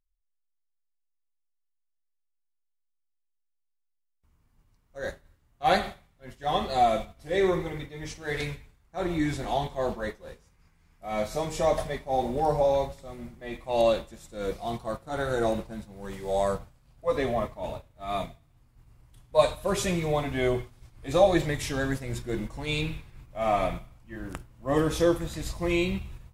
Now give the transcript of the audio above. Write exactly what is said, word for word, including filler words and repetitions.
Okay, hi, my name's John. Uh, today we're going to be demonstrating how to use an on-car brake lathe. Uh, some shops may call it a Warhog, some may call it just an on-car cutter. It all depends on where you are, what they want to call it. Um, but first thing you want to do is always make sure everything's good and clean. Um, your rotor surface is clean.